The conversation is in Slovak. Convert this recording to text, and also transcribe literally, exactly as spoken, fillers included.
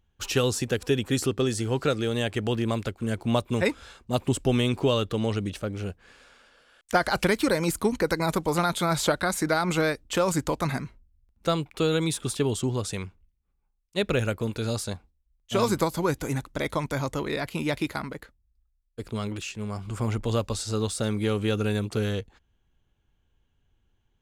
Chelsea, tak vtedy Crystal Palace ich okradli o nejaké body, mám takú nejakú matnú, matnú spomienku, ale to môže byť fakt, že... Tak a tretiu remisku, keď tak na to pozerám, čo nás čaká, si dám, že Chelsea Tottenham. Tam to je remisku, s tebou súhlasím. Neprehra Conte zase. Chelsea to, to bude to inak pre Conteho, to bude jaký, jaký comeback. Peknú angličtinu má. Dúfam, že po zápase sa dostanem k jeho vyjadreniam, to je...